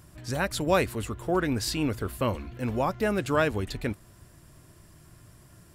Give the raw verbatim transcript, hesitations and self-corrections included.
Zach's wife was recording the scene with her phone and walked down the driveway to confirm